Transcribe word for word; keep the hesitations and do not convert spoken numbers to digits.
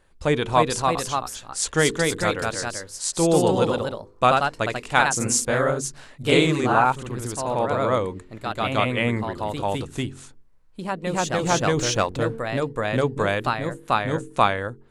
Played at hopscotch, scraped the gutters, stole a little, but, like cats and sparrows, gaily laughed when he was called a rogue, and got angry called a thief. He had no shelter, no bread, no fire,